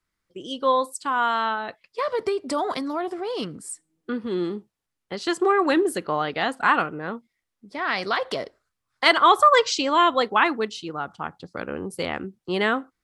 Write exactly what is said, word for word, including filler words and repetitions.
The Eagles talk. Yeah, but they don't in Lord of the Rings. Mm-hmm. It's just more whimsical, I guess. I don't know. Yeah, I like it. And also, like, Shelob, like, why would Shelob talk to Frodo and Sam, you know?